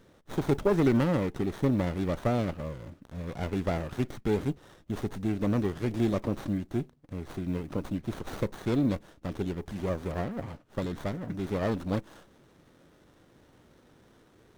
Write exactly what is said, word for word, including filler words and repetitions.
C'est ces trois éléments euh, que le film arrive à faire, euh, euh, arrive à récupérer. Il y a cette idée évidemment de régler la continuité. Euh, c'est une continuité sur sept films dans lesquels il y avait plusieurs erreurs. Il fallait le faire, des erreurs du moins